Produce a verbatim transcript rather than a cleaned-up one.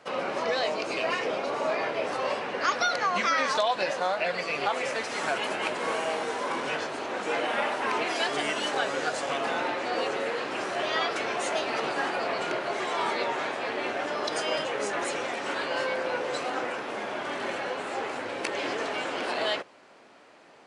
Really? I don't know. You how. produced all this, huh? Everything. How many sticks do you have?